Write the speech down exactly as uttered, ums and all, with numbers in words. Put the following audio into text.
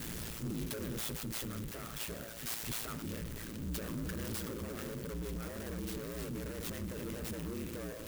l'unità nella sua funzionalità, cioè è più stabile, cioè non capisco qual è il problema. Ora dice di recente l'algoritmo